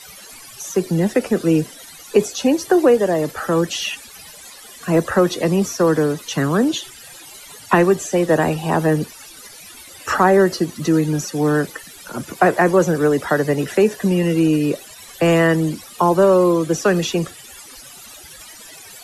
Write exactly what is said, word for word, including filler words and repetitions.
significantly, it's changed the way that I approach, I approach any sort of challenge. I would say that I haven't, prior to doing this work, I, I wasn't really part of any faith community. And although the sewing machine